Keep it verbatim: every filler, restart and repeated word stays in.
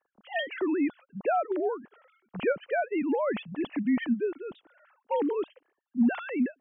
Cash Relief dot org just got a large distribution business, almost nine